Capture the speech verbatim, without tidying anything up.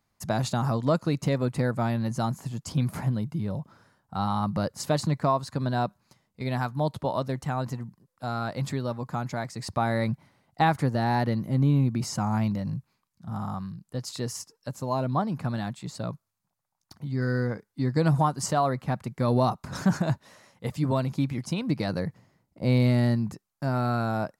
Sebastian Aho. Luckily, Teuvo Teravainen is on such a team-friendly deal. Uh, but Svechnikov's coming up. You're going to have multiple other talented uh, entry-level contracts expiring after that and, and needing to be signed. And um, that's just that's a lot of money coming at you. So you're you're going to want the salary cap to go up if you want to keep your team together. And uh,